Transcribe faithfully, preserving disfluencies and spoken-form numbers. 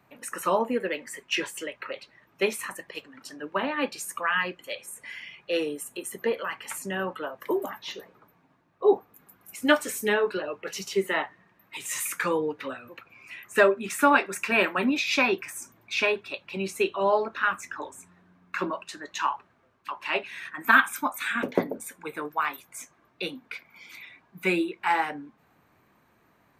It's because all the other inks are just liquid. This has a pigment, and the way I describe this is it's a bit like a snow globe. Oh, actually, oh, it's not a snow globe, but it is a, it's a skull globe. So you saw it was clear, and when you shake, shake it, can you see all the particles come up to the top? Okay, and that's what happens with a white ink. The um,